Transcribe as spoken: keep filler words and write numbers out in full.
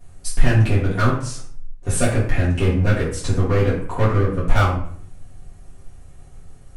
pen gave an ounce. The second pen gave nuggets to the weight of a quarter of a pound.